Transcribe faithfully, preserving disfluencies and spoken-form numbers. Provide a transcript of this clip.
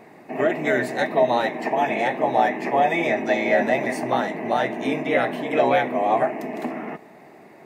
Right here is Echo Mike twenty, Echo Mike twenty, and the uh, name is Mike. Mike India Kilo Echo, over.